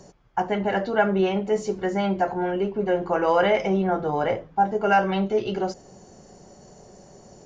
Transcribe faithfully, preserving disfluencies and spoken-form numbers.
A temperatura ambiente si presenta come un liquido incolore e inodore, particolarmente igroscuro.